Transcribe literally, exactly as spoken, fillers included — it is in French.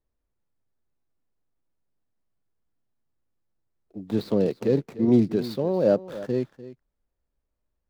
deux cents et quelques, mille deux cents, et après